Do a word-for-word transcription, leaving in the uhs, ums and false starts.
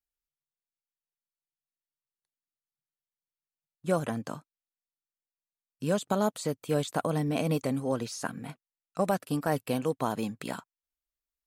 Johdanto. Jospa lapset, joista olemme eniten huolissamme, ovatkin kaikkein lupaavimpia,